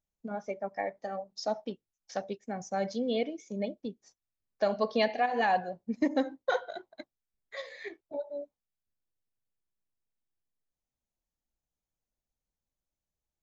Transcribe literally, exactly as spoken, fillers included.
não aceita o cartão, só Pix. Só Pix não, só dinheiro em si, nem Pix. Tá um pouquinho atrasado.